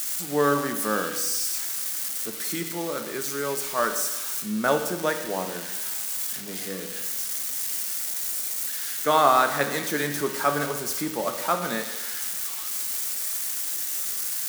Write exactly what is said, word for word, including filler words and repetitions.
were reversed. The people of Israel's hearts melted like water, and they hid. God had entered into a covenant with his people, a covenant